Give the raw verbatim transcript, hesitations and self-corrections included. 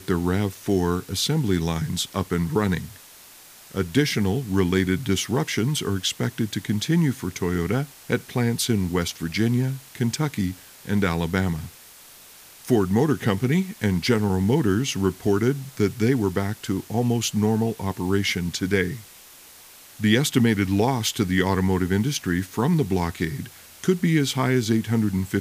the RAV four assembly lines up and running. Additional related disruptions are expected to continue for Toyota at plants in West Virginia, Kentucky, and Alabama. Ford Motor Company and General Motors reported that they were back to almost normal operation today. The estimated loss to the automotive industry from the blockade could be as high as eight hundred fifty